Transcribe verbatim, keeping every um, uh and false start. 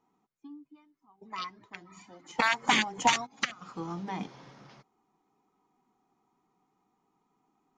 今天从南屯骑车到彰化和美